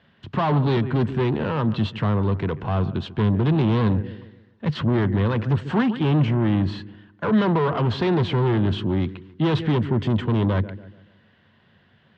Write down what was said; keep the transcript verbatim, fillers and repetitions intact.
It's probably a good thing. Oh, I'm just trying to look at a positive spin. But in the end, that's weird, man. Like the freak injuries. I remember, I was saying this earlier this week, E S P N fourteen twenty and